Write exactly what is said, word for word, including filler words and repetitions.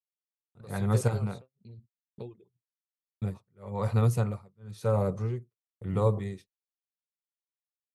بس يعني مثلا الفكرة احنا، نفسها إمم، قُل. ماشي، لو احنا مثلا لو حبينا نشتغل على بروجكت اللي هو